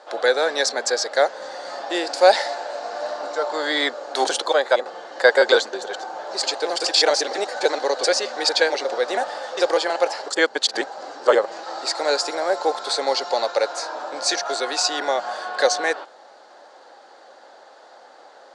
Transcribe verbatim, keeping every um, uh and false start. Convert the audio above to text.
Победа, ние сме ЦСКА и това е. Очаква ви до също Копенхаген. Как гледаш на тази среща? Изключително ще си тишираме силен противник, гледаме доброто себе си, мисля, че можем да победим и да продължим напред. Тук стигат пет четири, два евро. Искаме да стигнем колкото се може по-напред. Всичко зависи, има късмет.